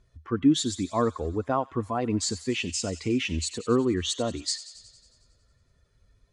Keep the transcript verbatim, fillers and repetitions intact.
produces the article without providing sufficient citations to earlier studies.